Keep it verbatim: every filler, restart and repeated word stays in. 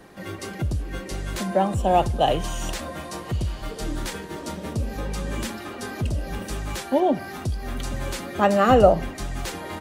Sobrang sarap, guys. Oh, panalo.